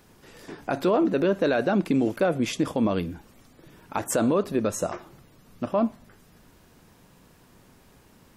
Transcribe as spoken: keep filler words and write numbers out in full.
התורה מדברת על האדם כמורכב משני חומרים, עצמות ובשר, נכון?